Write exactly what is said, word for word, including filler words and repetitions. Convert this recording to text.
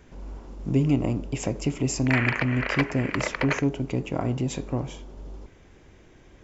Being an effective listener and communicator is crucial to get your ideas across.